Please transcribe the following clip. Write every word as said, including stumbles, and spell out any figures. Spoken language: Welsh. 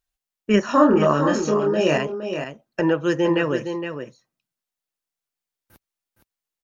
Bydd honno yn y sinemeau yn y flwyddyn newydd.